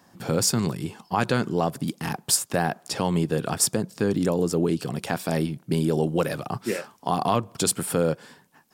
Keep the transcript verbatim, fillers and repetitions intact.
Personally, I don't love the apps that tell me that I've spent thirty dollars a week on a cafe meal or whatever. Yeah. I, I'd just prefer